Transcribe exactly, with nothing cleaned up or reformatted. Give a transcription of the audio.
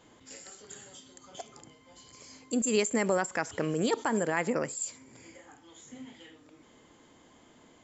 интересная была сказка мне понравилась